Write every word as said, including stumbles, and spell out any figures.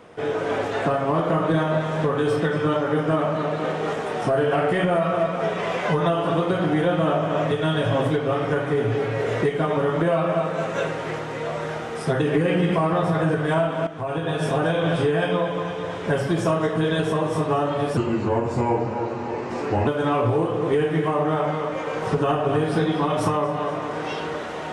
ਧੰਨਵਾਦ ਕਰਦੇ ਹਾਂ ਤੁਹਾਡੇ ਇਸ ਪਿੰਡ ਦਾ, ਨਗਰ ਦਾ, ਸਾਰੇ ਇਲਾਕੇ ਦਾ, ਉਹਨਾਂ ਪ੍ਰਬੰਧਕ ਵੀਰਾਂ ਦਾ ਜਿਨ੍ਹਾਂ ਨੇ ਹੌਸਲੇ ਬੁਲੰਦ ਕਰਕੇ ਇਹ ਕੰਮ ਰੰਭਿਆ। ਸਾਡੇ ਵੀਰਾਂ ਦੀ ਪਾਵਰ ਸਾਡੇ ਦਰਮਿਆਨ ਹਾਜ਼ਰ ਨੇ, ਸਾਰਿਆਂ ਨੂੰ ਜੈ ਨੂੰ। ਐਸ ਪੀ ਸਾਹਿਬ ਬੈਠੇ ਨੇ, ਸਭ ਸਰਦਾਰ ਜੀ ਸਾਹਿਬ, ਉਹਨਾਂ ਦੇ ਨਾਲ ਹੋਰ ਵੀਰਾਂ ਦੀ ਪਾਵਰ ਸਰਦਾਰ ਬਲਦੇਵ ਸਿੰਘ ਜੀ ਮਾਨ ਸਾਹਿਬ,